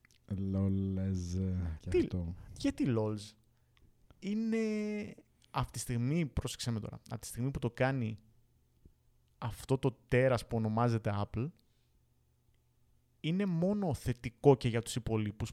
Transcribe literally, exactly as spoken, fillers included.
Λόλες και τι, αυτό. Γιατί λόλς? Είναι αυτή τη στιγμή, πρόσεξε με τώρα, από τη στιγμή που το κάνει αυτό το τέρας που ονομάζεται Apple, είναι μόνο θετικό και για τους υπολείπους